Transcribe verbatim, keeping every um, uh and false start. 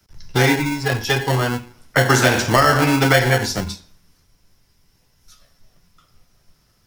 Ladies and gentlemen, I present Marvin the Magnificent.